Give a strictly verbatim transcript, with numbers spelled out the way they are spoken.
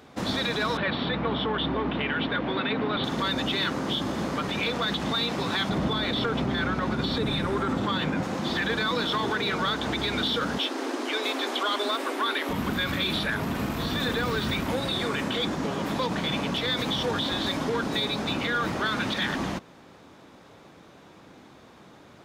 Citadel has signal source locators that will enable us to find the jammers, but the AWACS plane will have to fly a search pattern over the city in order to find them. Citadel is already en route to begin the search. You need to throttle up and rendezvous with them ASAP. Citadel is the only unit capable of locating and jamming sources and coordinating the air and ground attack.